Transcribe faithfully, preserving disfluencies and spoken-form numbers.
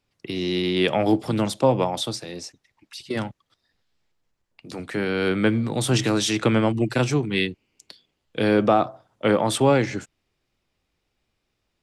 Et en reprenant le sport, bah, en soi, ça a ça a été compliqué, hein. Donc heu, même en soi, j'ai gar j'ai quand même un bon cardio, mais heu, bah, heu, en soi, je